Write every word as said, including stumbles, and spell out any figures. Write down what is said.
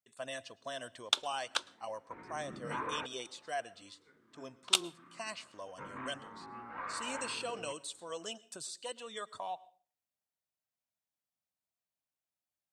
financial planner to apply our proprietary eighty-eight strategies to improve cash flow on your rentals. See the show notes for a link to schedule your call.